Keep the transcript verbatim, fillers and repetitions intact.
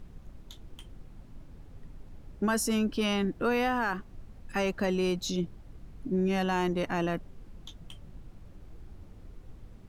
Masinke'en ɗo yaha haikaleji nyalande Alat.